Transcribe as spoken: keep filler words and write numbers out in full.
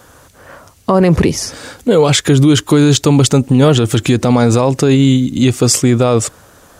Ou nem por isso? Não, eu acho que as duas coisas estão bastante melhores. A fasquia está mais alta e, e a facilidade